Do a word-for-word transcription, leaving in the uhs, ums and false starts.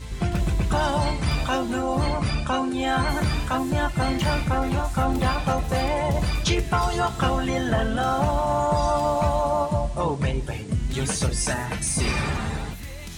Câu, câu nô, câu nhá, câu nhá, câu nhá, câu nhá, câu nhá, câu bé, chỉ bao nhiêu câu liên là lô. Oh baby, you're so sexy.